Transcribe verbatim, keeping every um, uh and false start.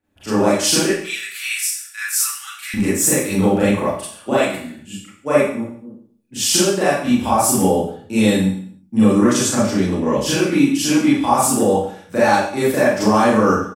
Or like, should it be the case that someone can get sick and go bankrupt? Like, like, should that be possible in, you know, the richest country in the world? Should it be, should it be possible that if that driver